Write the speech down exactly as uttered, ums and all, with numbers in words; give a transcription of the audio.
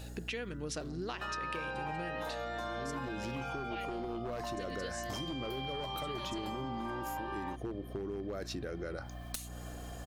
but German was a light again in a moment.